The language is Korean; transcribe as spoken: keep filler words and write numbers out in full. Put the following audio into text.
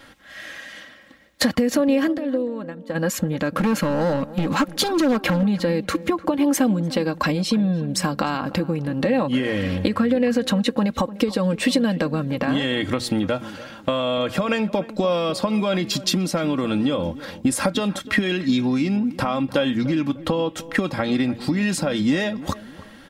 자, 대선이 한 달도 남지 않았습니다. 그래서 이 확진자와 격리자의 투표권 행사 문제가 관심사가 되고 있는데요. 예. 이 관련해서 정치권이 법 개정을 추진한다고 합니다. 예, 그렇습니다. 어, 현행법과 선관위 지침상으로는요, 이 사전 투표일 이후인 다음 달 육 일부터 투표 당일인 구 일 사이에 확